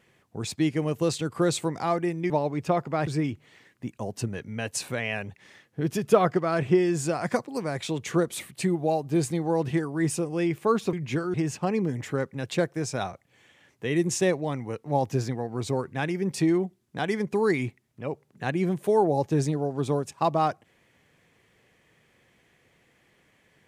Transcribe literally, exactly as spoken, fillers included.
We're speaking with listener Chris from out in New Ball. We talk about the, the ultimate Mets fan to talk about his uh, a couple of actual trips to Walt Disney World here recently. First of New Jersey, his honeymoon trip. Now check this out. They didn't stay at one Walt Disney World resort, not even two, not even three. Nope, not even four Walt Disney World resorts. How about